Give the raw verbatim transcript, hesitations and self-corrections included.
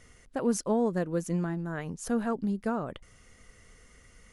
That was all that was in my mind, so help me God.